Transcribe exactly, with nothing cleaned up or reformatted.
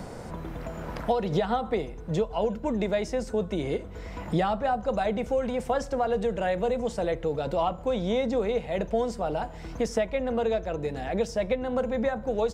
और यहाँ पे जो आउटपुट डिवाइसेस होती है, यहाँ पे आपका बाय डिफ़ॉल्ट ये फर्स्ट वाला जो ड्राइवर है वो सेलेक्ट होगा। तो आपको ये जो है हेडफोन्स वाला ये सेकंड नंबर का कर देना है। अगर सेकंड नंबर पे भी आपको वॉइस